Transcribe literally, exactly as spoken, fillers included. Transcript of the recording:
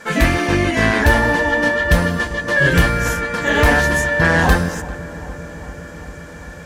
Links, rechts, Post.